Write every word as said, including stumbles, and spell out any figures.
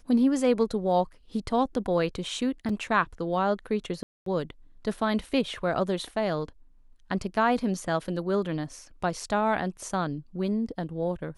When he was able to walk, he taught the boy to shoot and trap the wild creatures of the wood, to find fish where others failed, and to guide himself in the wilderness by star and sun, wind and water.